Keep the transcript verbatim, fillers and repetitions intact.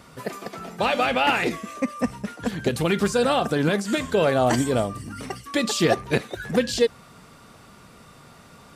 Buy, buy, buy. Get twenty percent off their next Bitcoin on, you know, BitShit. BitShit.